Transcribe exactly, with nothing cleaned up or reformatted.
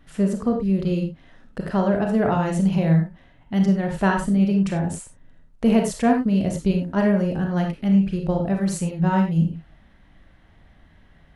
physical beauty, the color of their eyes and hair, and in their fascinating dress, they had struck me as being utterly unlike any people ever seen by me.